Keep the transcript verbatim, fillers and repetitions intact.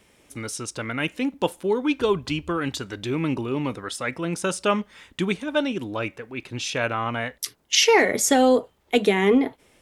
in the system. And I think before we go deeper into the doom and gloom of the recycling system, do we have any light that we can shed on it? Sure. So again,